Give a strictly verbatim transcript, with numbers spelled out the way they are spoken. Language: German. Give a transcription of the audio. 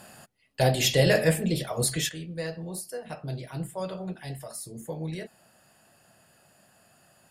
Da die Stelle öffentlich ausgeschrieben werden musste, hat man die Anforderungen einfach so formuliert: